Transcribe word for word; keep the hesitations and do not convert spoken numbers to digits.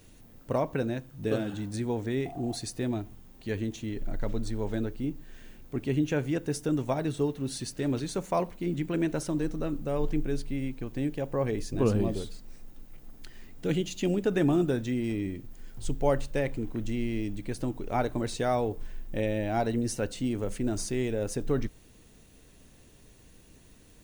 própria, né, de, de desenvolver um sistema que a gente acabou desenvolvendo aqui, porque a gente já via testando vários outros sistemas. Isso eu falo porque de implementação dentro da, da outra empresa que, que eu tenho, que é a ProRace, né, Pro simuladores. Então a gente tinha muita demanda de suporte técnico, de, de questão área comercial, é, área administrativa, financeira, setor de